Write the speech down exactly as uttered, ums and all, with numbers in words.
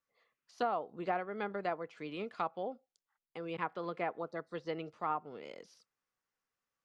So we got to remember that we're treating a couple and we have to look at what their presenting problem is.